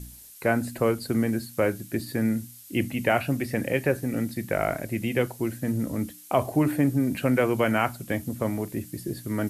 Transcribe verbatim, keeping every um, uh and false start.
ganz toll zumindest, weil sie ein bisschen, eben die da schon ein bisschen älter sind und sie da die Lieder cool finden und auch cool finden, schon darüber nachzudenken vermutlich, wie es ist, wenn man